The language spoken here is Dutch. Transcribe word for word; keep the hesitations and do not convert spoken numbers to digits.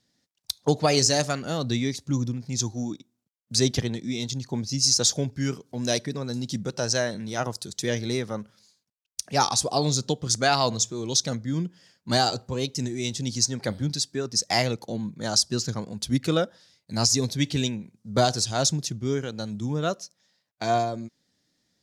ook wat je zei van uh, de jeugdploegen doen het niet zo goed. Zeker in de U eenentwintig-competities. Dat is gewoon puur omdat ik weet nog dat Nicky Butta zei een jaar of twee jaar geleden van ja, als we al onze toppers bijhalen, dan spelen we los kampioen. Maar ja, het project in de U eenentwintig is niet om kampioen te spelen. Het is eigenlijk om ja, speels te gaan ontwikkelen. En als die ontwikkeling buitenshuis moet gebeuren, dan doen we dat. Um,